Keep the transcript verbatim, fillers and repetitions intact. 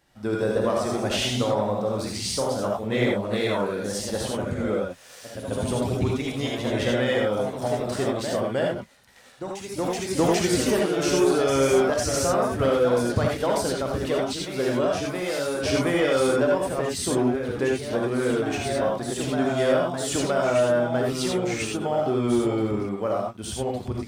d'avoir zéro machine dans, dans nos existences, alors qu'on est, on est dans la civilisation la plus, euh, la plus anthropotechnique qu'on ait jamais euh, rencontrée dans l'histoire humaine. Donc je vais, donc, je vais, donc, je vais essayer de faire quelque chose euh, d'assez simple, euh, c'est pas évident, ça va être un peu chaotique, vous allez voir. Je vais, euh, je vais euh, d'abord faire un petit solo, peut-être qui va durer, euh, je sais pas, peut-être une demi-heure, sur ma, ma vision justement de, voilà, de ce monde anthropotechnique.